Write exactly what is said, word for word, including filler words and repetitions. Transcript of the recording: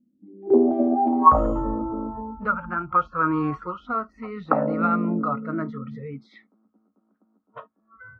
Dobar dan, poštovani slušalci, želi vam Gordana Đurđević.